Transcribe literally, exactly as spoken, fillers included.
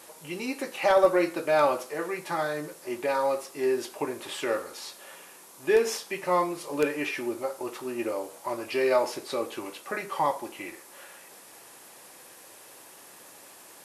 You need to calibrate the balance every time a balance is put into service. This becomes a little issue with Mettler-Toledo on the J L six oh two. It's pretty complicated.